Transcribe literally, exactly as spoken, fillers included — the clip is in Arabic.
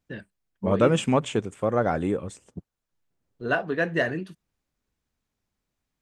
ما هو هو ده ايه ده؟ مش ماتش تتفرج عليه اصلا. لا بجد يعني انتوا